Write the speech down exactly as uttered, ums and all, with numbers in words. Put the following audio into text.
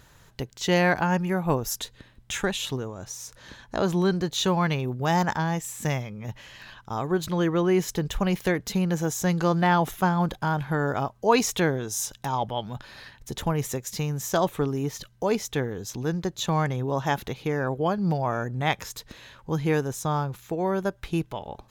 Chair. I'm your host, Trish Lewis. That was Linda Chorney, When I Sing. Uh, originally released in twenty thirteen as a single, now found on her uh, Oysters album. It's a twenty sixteen self-released Oysters. Linda Chorney. We'll have to hear one more next. We'll hear the song For the People.